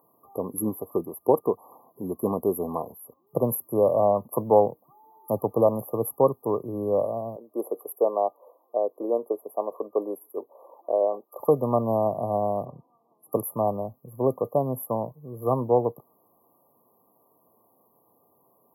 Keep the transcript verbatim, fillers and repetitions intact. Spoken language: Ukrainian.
там, з інших видів спорту, якими ти займаєшся? В принципі, футбол найпопулярніший вид спорту, і більша частина клієнтів – це саме футболістів. Приходять до мене спортсмени з великого тенісу, з гандболу.